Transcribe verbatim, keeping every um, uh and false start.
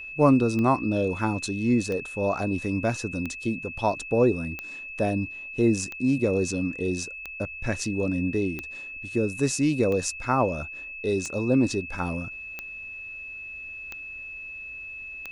one does not know how to use it for anything better than to keep the pot boiling, then his egoism is a petty one indeed, because this egoist power is a limited power.